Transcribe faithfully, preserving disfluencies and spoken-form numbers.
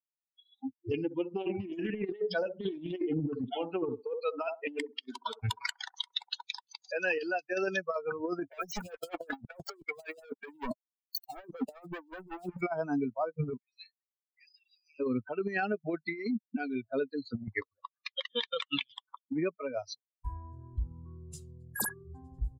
என்னை பொறுத்த வரைக்கும் எதிரிகளே களத்தில் இல்லை என்பது போன்ற ஒரு தோற்றம் தான் எங்களுக்கு இருக்கிறது. ஏன்னா எல்லா தேர்தலையும் பார்க்கிற போது கடைசி நேரத்தில் மாதிரியாக தெரியும். ஆனால் இப்ப கடந்த மூன்று ஆண்டுகளாக நாங்கள் பார்க்கின்ற ஒரு கடுமையான போட்டியை நாங்கள் களத்தில் சந்திக்கிறோம். மிக பிரகாசம்.